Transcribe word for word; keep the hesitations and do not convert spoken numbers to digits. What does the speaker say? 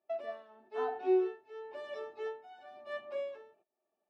down, up.